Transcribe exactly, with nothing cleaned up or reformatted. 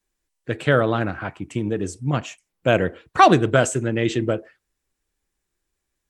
the Carolina hockey team that is much better, probably the best in the nation, but